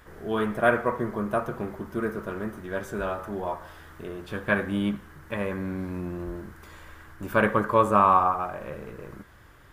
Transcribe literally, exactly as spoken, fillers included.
o entrare proprio in contatto con culture totalmente diverse dalla tua e cercare di, ehm, di fare qualcosa eh,